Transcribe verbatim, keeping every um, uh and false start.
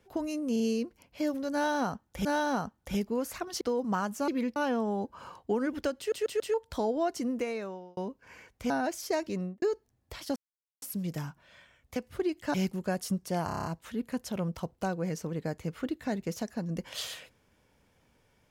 콩이님, 혜영 누나, 대나, 대구 삼십 도 맞아 일까요? 오늘부터 쭉쭉쭉 더워진대요. 대나 시작인 듯 하셨습니다. 데프리카, 대구가 진짜 아프리카처럼 덥다고 해서 우리가 데프리카 이렇게 시작하는데,